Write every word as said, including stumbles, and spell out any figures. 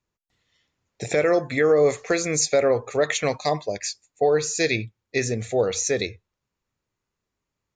The Federal Bureau of Prisons Federal Correctional Complex, Forest City, is in Forest City.